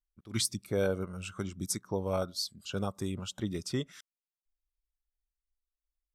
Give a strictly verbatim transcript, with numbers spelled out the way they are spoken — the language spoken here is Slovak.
turistike, vieme, že chodíš bicyklovať, si ženatý, máš tri deti.